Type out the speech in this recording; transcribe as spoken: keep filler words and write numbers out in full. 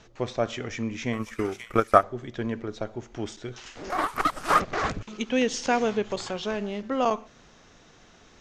w postaci osiemdziesięciu plecaków i to nie plecaków pustych. I tu jest całe wyposażenie, blok.